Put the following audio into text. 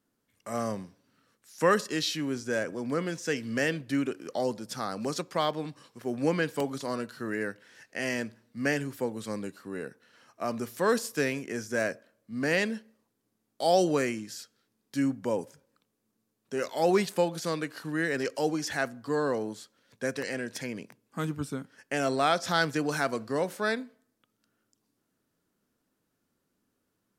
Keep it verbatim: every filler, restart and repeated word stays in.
Um, first issue is that when women say men do the, all the time, what's the problem with a woman focused on a career and men who focus on their career? Um, the first thing is that men always do both. They're always focused on their career, and they always have girls that they're entertaining. one hundred percent. And a lot of times they will have a girlfriend